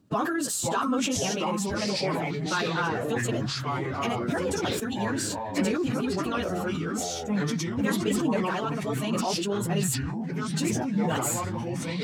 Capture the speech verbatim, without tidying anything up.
bonkers stop-motion animated experimental horror film by uh, Phil Tippett. And it apparently took like thirty years to do. He was, he was working on it for thirty years to do. There's basically no dialogue in the whole thing. It's all visuals, and it's just nuts.